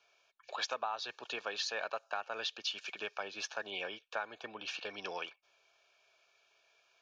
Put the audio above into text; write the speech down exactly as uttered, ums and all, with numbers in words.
Questa base poteva essere adattata alle specifiche dei paesi stranieri tramite modifiche minori.